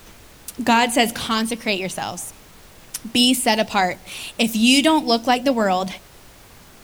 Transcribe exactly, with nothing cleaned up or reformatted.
God says, consecrate yourselves. Be set apart. If you don't look like the world,